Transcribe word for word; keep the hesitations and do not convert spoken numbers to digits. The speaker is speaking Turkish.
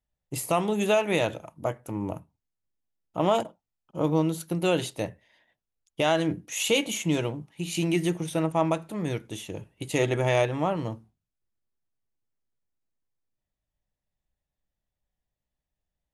İstanbul güzel bir yer baktım mı? Ama o konuda sıkıntı var işte. Yani şey düşünüyorum. Hiç İngilizce kurslarına falan baktın mı yurt dışı? Hiç öyle bir hayalin var mı?